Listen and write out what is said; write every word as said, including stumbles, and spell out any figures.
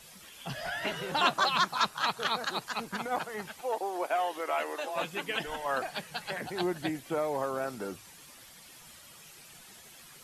Knowing full well that I would lock the door, and it would be so horrendous.